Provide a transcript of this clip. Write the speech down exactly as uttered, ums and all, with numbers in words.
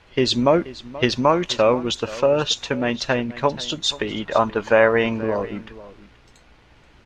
His, mo his motor was the first to maintain constant speed under varying load.